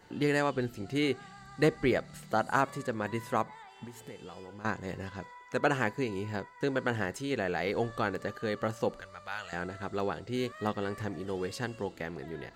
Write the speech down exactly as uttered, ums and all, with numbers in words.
เรียกได้ว่าเป็นสิ่งที่ได้เปรียบสตาร์ทอัพที่จะมา disrupt business เรามากๆเลยนะครับแต่ปัญหาคืออย่างนี้ครับซึ่งเป็นปัญหาที่หลายๆองค์กรอาจจะเคยประสบกันมาบ้างแล้วนะครับระหว่างที่เรากำลังทำ innovation โปรแกรมกันอยู่เนี่ย